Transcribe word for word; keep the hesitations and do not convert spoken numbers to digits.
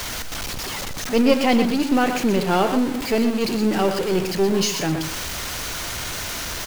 Wenn wir keine Briefmarken mehr haben, können wir ihn auch elektronisch frankieren.